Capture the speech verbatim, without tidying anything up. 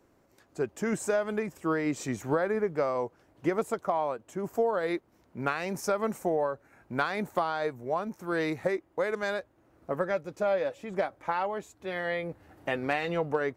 to two seventy-three. She's ready to go. Give us a call at two four eight, nine seven four, nine five one three. Hey, wait a minute. I forgot to tell you, she's got power steering and manual brake